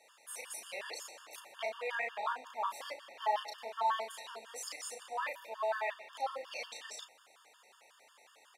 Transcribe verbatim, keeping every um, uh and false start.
and we are a non-profit that provides holistic support for public interest.